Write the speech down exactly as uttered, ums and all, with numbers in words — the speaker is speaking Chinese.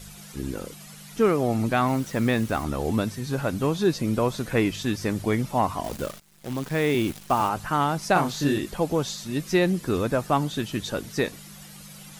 是的，就是我们刚刚前面讲的，我们其实很多事情都是可以事先规划好的，我们可以把它像是透过时间格的方式去呈现。